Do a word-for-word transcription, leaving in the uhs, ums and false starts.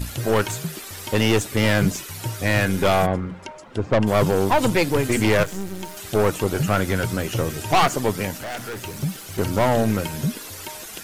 Sports and E S P N's and um, to some level all the big wigs. C B S mm-hmm. Sports, where they're trying to get as many shows as possible. Dan Patrick and Jim Rome and